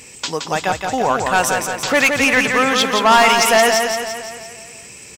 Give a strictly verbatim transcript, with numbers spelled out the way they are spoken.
Look like a poor cousin. Critic Peter DeBruge of Variety says,